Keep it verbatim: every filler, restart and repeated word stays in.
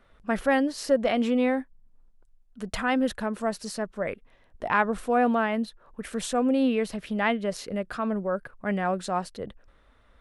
"My friends," said the engineer, "the time has come for us to separate. The Aberfoyle mines, which for so many years have united us in a common work, are now exhausted.